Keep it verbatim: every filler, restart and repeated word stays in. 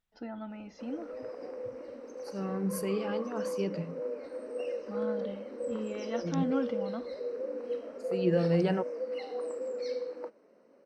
estudiando medicina? Son seis años a siete. Madre, y ella está en último, ¿no? Sí, donde ella no